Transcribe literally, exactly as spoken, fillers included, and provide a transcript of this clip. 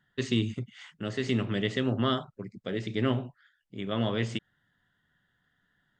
sé si, no sé si nos merecemos más, porque parece que no, y vamos a ver si